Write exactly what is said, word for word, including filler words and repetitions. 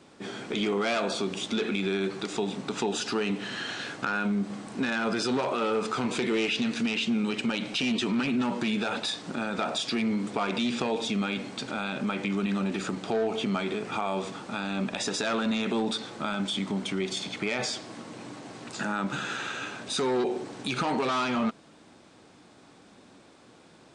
a U R L, so just literally the, the full the full string. Um, now there's a lot of configuration information which might change. It might not be that uh, that string by default. You might uh, might be running on a different port. You might have um, S S L enabled, um, so you're going through H T T P S. Um, so you can't rely on